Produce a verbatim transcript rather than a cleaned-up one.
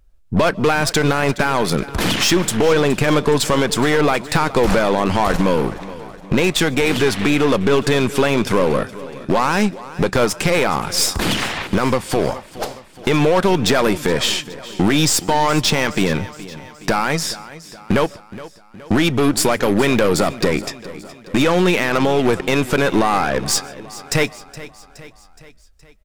Butt Blaster nine thousand shoots boiling chemicals from its rear like Taco Bell on hard mode. Nature gave this beetle a built-in flamethrower. Why? Because chaos. Number four. Immortal Jellyfish. Respawn champion. Dies? Nope. Reboots like a Windows update. The only animal with infinite lives. Take...